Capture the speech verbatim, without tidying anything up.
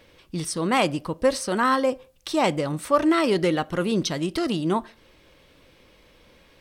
Il suo medico personale chiede a un fornaio della provincia di Torino